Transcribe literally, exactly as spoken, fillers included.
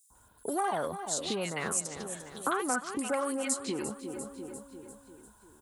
Well, she announced, I must be going in too.